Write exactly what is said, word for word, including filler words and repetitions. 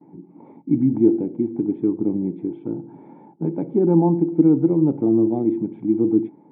i biblioteki, z tego się ogromnie cieszę. No i takie remonty, które drobne planowaliśmy, czyli wodociągi,